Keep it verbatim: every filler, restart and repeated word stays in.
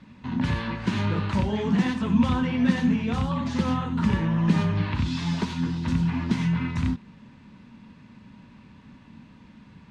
The cold hands of money men, the ultra cool.